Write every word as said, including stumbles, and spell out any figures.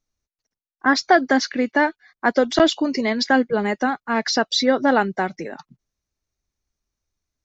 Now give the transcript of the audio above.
Ha estat descrita a tots els continents del planeta a excepció de l'Antàrtida.